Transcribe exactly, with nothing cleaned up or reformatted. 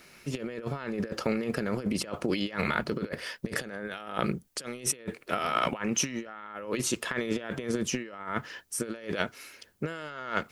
姐妹的话，你的童年可能会比较不一样嘛，对不对？你可能呃争一些呃玩具啊，然后一起看一下电视剧啊之类的。那